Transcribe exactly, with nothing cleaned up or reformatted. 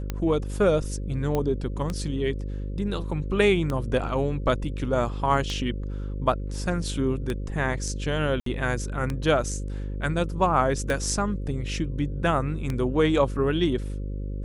who at first, in order to conciliate, did not complain of their own particular hardship, but censured the tax generally as unjust, and advised that something should be done in the way of relief.